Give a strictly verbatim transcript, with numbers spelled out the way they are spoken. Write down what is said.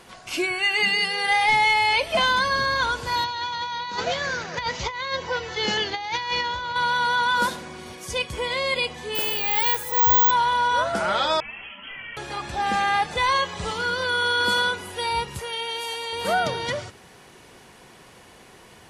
그래요 나 상품 줄래요 시크릿키에서 또 화장품 세트